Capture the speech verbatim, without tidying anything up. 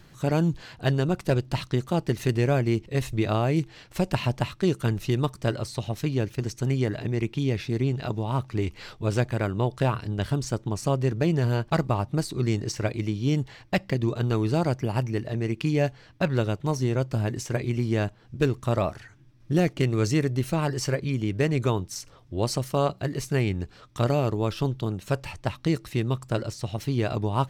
مؤخرا أن مكتب التحقيقات الفيدرالي إف بي آي فتح تحقيقا في مقتل الصحفية الفلسطينية الأمريكية شيرين أبو عاقلة، وذكر الموقع أن خمسة مصادر بينها أربعة مسؤولين إسرائيليين أكدوا أن وزارة العدل الأمريكية أبلغت نظيرتها الإسرائيلية بالقرار. لكن وزير الدفاع الإسرائيلي بيني غانتس وصف الاثنين قرار واشنطن فتح تحقيق في مقتل الصحفية أبو عاقلة